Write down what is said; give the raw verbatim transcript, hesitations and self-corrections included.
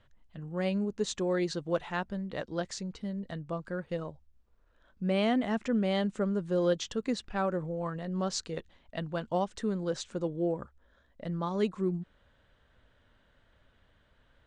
and rang with the stories of what happened at Lexington and Bunker Hill. Man after man from the village took his powder horn and musket and went off to enlist for the war, and Molly grew